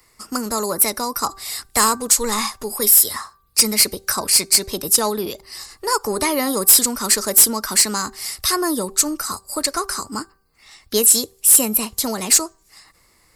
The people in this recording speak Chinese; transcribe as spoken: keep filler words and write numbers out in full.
梦到了我在高考答不出来，不会写，真的是被考试支配的焦虑。那古代人有期中考试和期末考试吗？他们有中考或者高考吗？别急，现在听我来说。